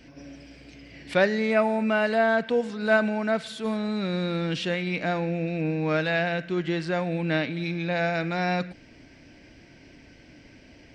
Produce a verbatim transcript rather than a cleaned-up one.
فاليوم لا تظلم نفس شيئا ولا تجزون إلا ما